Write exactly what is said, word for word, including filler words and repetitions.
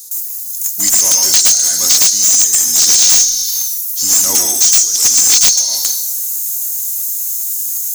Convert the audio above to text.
We thought this time must be the end of it. He knows what he has